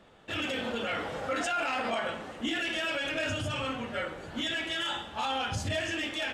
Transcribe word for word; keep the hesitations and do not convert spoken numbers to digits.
చెప్పుతున్నాడు ప్రచార ఆర్భాటం ఈయనకైనా వెంకటేశ్వర స్వామి అనుకుంటాడు ఈయనకైనా ఆ స్టేజ్ ఎక్కి